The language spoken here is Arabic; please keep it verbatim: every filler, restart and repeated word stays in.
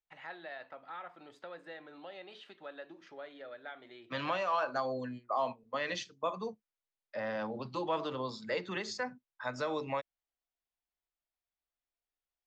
الحله، طب اعرف انه استوى ازاي؟ من الميه نشفت ولا ادوق شويه ولا اعمل ايه؟ من الميه، اه لو ال- اه من الميه نشفت برضه، آه وبتدوق برضه الرز، لقيته لسه هتزود ميه.